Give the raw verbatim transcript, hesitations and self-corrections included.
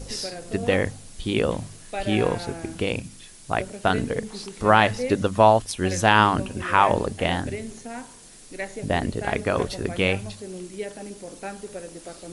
did their peal, peals at the gate, like thunders. Thrice did the vaults resound and howl again. Then did I go to the gate.